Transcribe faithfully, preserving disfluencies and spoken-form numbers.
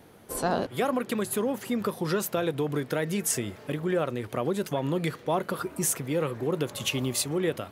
Ярмарки мастеров в Химках уже стали доброй традицией. Регулярно их проводят во многих парках и скверах города в течение всего лета.